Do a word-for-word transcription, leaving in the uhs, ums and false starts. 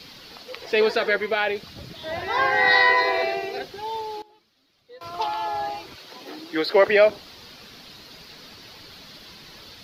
Say what's up, everybody. Hey. Let's go. It's cold. You a Scorpio?